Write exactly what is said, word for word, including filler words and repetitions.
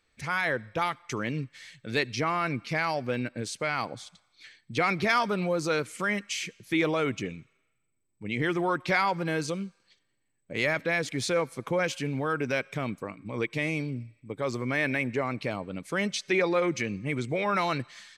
entire doctrine that John Calvin espoused. John Calvin was a French theologian. When you hear the word Calvinism, you have to ask yourself the question, where did that come from? Well, it came because of a man named John Calvin, a French theologian. He was born on